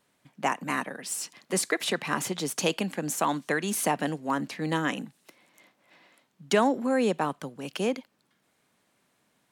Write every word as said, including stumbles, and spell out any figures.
that matters. The scripture passage is taken from Psalm thirty-seven, one through nine. Don't worry about the wicked.